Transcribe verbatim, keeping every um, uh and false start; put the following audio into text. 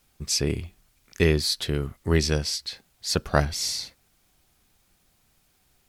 tendency is to resist, suppress,